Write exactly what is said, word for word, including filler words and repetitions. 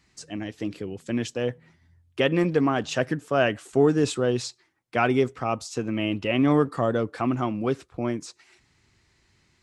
and I think he will finish there. Getting into my checkered flag for this race, got to give props to the man, Daniel Ricciardo, coming home with points.